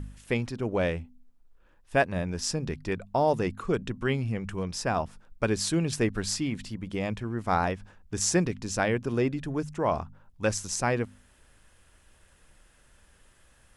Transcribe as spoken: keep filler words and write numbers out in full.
fainted away. Fetnah and the syndic did all they could to bring him to himself, but as soon as they perceived he began to revive, the syndic desired the lady to withdraw, lest the sight of